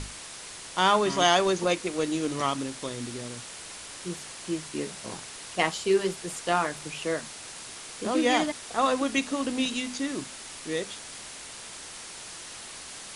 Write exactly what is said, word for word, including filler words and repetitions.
I always like. I always liked it when you and Robin are playing together. He's he's beautiful. Cashew is the star for sure. Did oh yeah. Oh, it would be cool to meet you too, Rich.